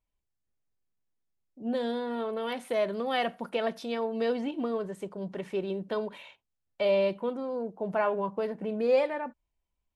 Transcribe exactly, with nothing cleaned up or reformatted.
Não, não é sério, não era porque ela tinha os meus irmãos assim como preferido. Então, é, quando comprava alguma coisa, primeiro era